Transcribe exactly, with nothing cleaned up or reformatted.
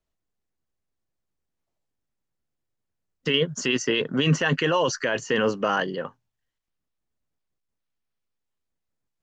Sì, sì, sì, vinse anche l'Oscar se non sbaglio.